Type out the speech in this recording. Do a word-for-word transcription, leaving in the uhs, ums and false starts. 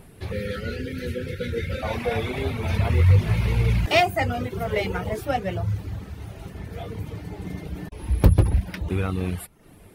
Ese no es mi problema, resuélvelo. Estoy mirando